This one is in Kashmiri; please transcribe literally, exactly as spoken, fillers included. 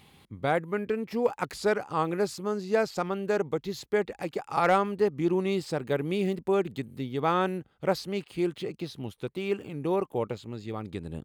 بیڈمنٹن چھُ اکثر آنگنَس منٛز یا سمندر بٔٹھِس پٮ۪ٹھ اکہِ آرام دہ بیرونی سرگرمی ہٕنٛدۍ پٲٹھۍ گِنٛدنہٕ یِوان، رسمی کھیل چھِ أکِس مستطیل انڈور کورٹس منٛز یِوان گِنٛدنہٕ۔